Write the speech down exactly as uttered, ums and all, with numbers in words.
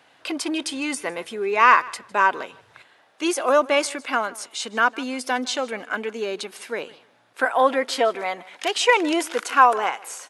Continue to use them if you react badly. These oil-based repellents should not be used on children under the age of three. For older children, make sure and use the towelettes.